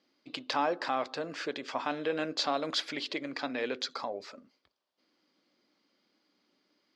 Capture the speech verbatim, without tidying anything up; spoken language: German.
Digitalkarten für die vorhandenen zahlungspflichtigen Kanäle zu kaufen.